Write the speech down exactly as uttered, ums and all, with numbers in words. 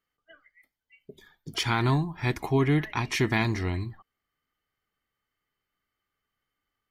The channel, headquartered at Trivandrum.